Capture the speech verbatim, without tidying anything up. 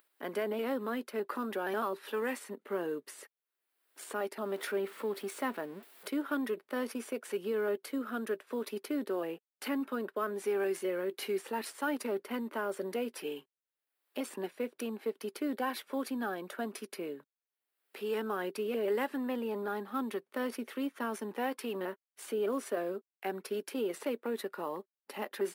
and N A O mitochondrial fluorescent probes. Cytometry forty-seven, two hundred thirty-six euro two hundred forty-two doi, ten point one zero zero two slash cyto ten thousand eighty. I S N A fifteen fifty-two dash forty-nine twenty-two. P M I D A eleven million nine hundred thirty-three thousand thirteen. See also, M T T assay protocol, Tetras,